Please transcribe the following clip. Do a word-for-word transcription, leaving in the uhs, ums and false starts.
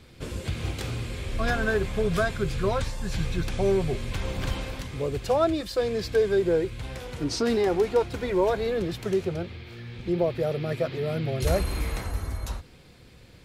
I'm going to need to pull backwards, guys. This is just horrible. By the time you've seen this D V D and seen how we got to be right here in this predicament, you might be able to make up your own mind, eh?